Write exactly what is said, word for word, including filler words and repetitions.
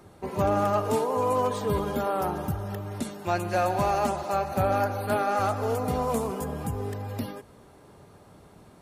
Manjawa